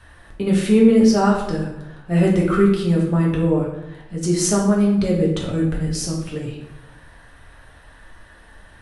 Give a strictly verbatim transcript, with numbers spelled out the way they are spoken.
In a few minutes after, I heard the creaking of my door, as if someone endeavoured to open it softly.